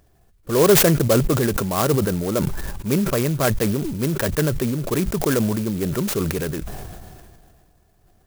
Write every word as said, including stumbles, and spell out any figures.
Florissant பல்புகளுக்கு மாறுவதன் மூலம் மின் பயன்பாட்டையும் மின் கட்டணத்தையும் குறைத்துக் கொள்ள முடியும் என்றும் சொல்கிறது.